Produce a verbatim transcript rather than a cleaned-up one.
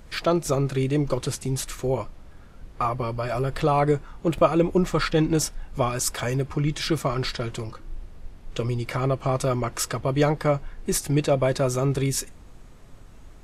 stand Sandri dem Gottesdienst vor. Aber bei aller Klage und bei allem Unverständnis war es keine politische Veranstaltung. Dominikanerpater Max Capabianca ist Mitarbeiter Sandris